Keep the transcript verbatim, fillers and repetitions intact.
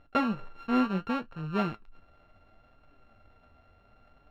Oh, how have I got for that?